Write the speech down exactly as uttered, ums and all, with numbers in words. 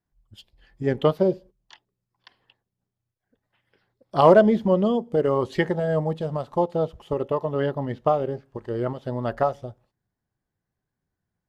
Y entonces, ahora mismo no, pero sí que he tenido muchas mascotas, sobre todo cuando vivía con mis padres, porque vivíamos en una casa.